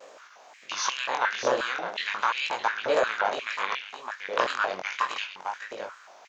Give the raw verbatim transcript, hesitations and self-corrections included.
Gizonaren abizien, landareen eta miniko errodi materialen bertadira.